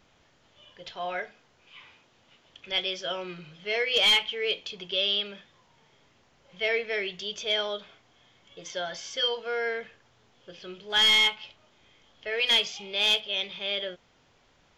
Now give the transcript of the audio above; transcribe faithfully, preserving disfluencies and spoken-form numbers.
guitar that is um very accurate to the game, very very detailed. It's uh, silver with some black, very nice neck and head of